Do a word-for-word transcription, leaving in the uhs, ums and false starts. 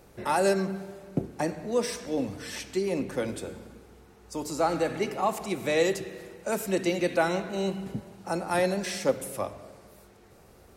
allem ein Ursprung stehen könnte. Sozusagen der Blick auf die Welt öffnet den Gedanken an einen Schöpfer.